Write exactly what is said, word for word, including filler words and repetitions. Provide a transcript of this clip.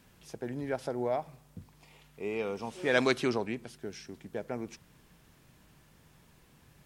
qui s'appelle Universal War. Et euh, j'en suis à la moitié aujourd'hui parce que je suis occupé à plein d'autres choses.